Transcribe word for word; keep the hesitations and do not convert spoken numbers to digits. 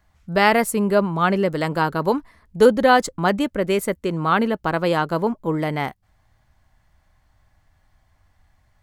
பாரசிங்கம் மாநில விலங்காகவும், துத்ராஜ் மத்தியப் பிரதேசத்தின் மாநிலப் பறவையாகவும் உள்ளன.